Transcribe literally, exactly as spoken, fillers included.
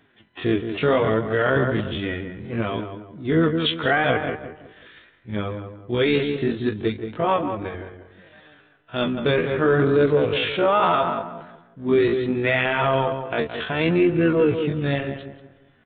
to throw our garbage in. You know, Europe's crowded. You know, waste is a big problem there. Um, but her little shop was now a tiny little humanitarian